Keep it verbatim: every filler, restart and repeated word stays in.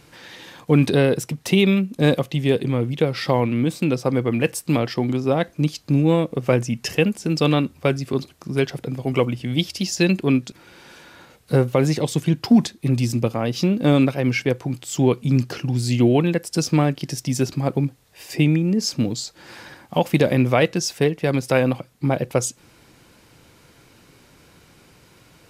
Und äh, es gibt Themen, äh, auf die wir immer wieder schauen müssen. Das haben wir beim letzten Mal schon gesagt. Nicht nur, weil sie Trend sind, sondern weil sie für unsere Gesellschaft einfach unglaublich wichtig sind und äh, weil sich auch so viel tut in diesen Bereichen. Äh, nach einem Schwerpunkt zur Inklusion letztes Mal geht es dieses Mal um Feminismus. Auch wieder ein weites Feld. Wir haben es daher noch mal etwas